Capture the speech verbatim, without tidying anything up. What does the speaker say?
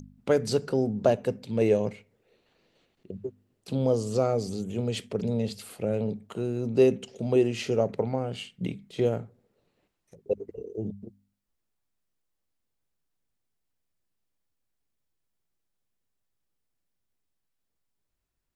pedes aquele bucket maior, de umas asas e umas perninhas de frango que dê de comer e chorar por mais, digo-te já.